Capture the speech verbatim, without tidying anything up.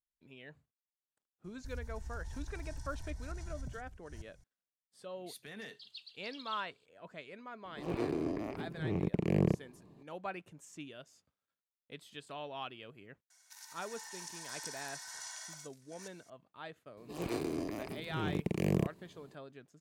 here. Who's going to go first? Who's going to get the first pick? We don't even know the draft order yet. So spin it. In my okay, in my mind, I have an idea. Since nobody can see us, it's just all audio here. I was thinking I could ask the woman of iPhone, the A I, artificial intelligence